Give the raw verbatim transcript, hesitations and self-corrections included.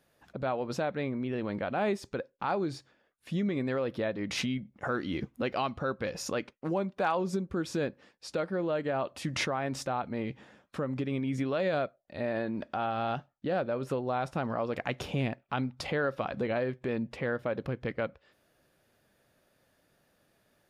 about what was happening, immediately went and got ice, but I was fuming and they were like, yeah, dude, she hurt you, like on purpose, like one thousand percent stuck her leg out to try and stop me from getting an easy layup. And uh, yeah, that was the last time where I was like, I can't, I'm terrified. Like I've been terrified to play pickup